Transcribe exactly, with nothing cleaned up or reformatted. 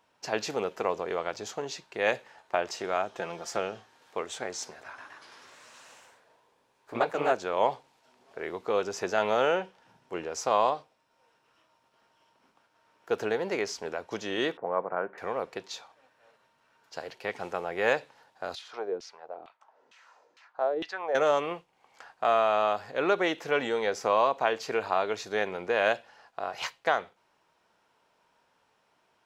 잘 집어넣더라도 이와 같이 손쉽게 발치가 되는 것을 볼 수가 있습니다. 금방 끝나죠. 그리고 그 세 장을 물려서 끝을 내면 되겠습니다. 굳이 봉합을 할 필요는 없겠죠. 자, 이렇게 간단하게 수술이 되었습니다. 아, 이전에는 아, 엘리베이터를 이용해서 발치를 하악을 시도했는데 아, 약간